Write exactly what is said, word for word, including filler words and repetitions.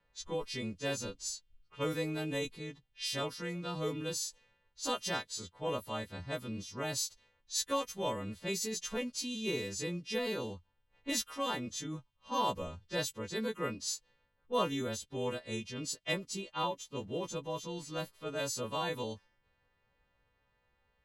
scorching deserts, clothing the naked, sheltering the homeless, such acts as qualify for heaven's rest. Scott Warren faces twenty years in jail. His crime to harbour desperate immigrants, while U S border agents empty out the water bottles left for their survival.